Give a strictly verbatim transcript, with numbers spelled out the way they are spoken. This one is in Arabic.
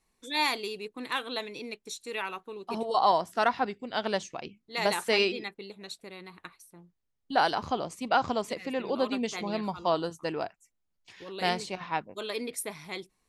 غالي، بيكون اغلى من انك تشتري على طول هو وتدفع. اه الصراحة بيكون اغلى شوية لا لا، بس. خلينا في اللي احنا اشتريناه احسن. لا لا خلاص، يبقى خلاص اقفلي لازم الأوضة الأوضة دي، مش التانية مهمة خلاص. خالص دلوقتي. والله ماشي انك يا حبيبي. والله انك سهلت.